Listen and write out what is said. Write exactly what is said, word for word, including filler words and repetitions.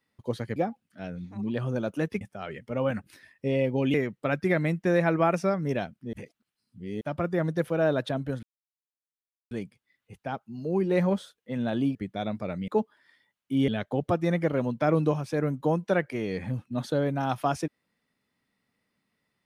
cosas que ya, muy lejos del Athletic, estaba bien. Pero bueno, eh, Goliat prácticamente deja al Barça, mira, eh, está prácticamente fuera de la Champions League. Está muy lejos en la Liga, pitaran para mí. Y en la Copa tiene que remontar un dos a cero en contra, que no se ve nada fácil.